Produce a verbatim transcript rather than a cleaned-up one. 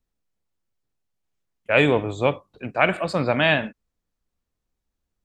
ايوه بالظبط، انت عارف اصلا زمان.